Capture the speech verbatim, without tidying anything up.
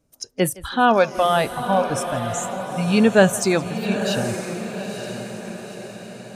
is powered by Harborspace, the University of the Future.